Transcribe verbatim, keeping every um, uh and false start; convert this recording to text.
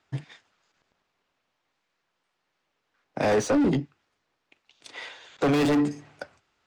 É isso aí. Também a gente.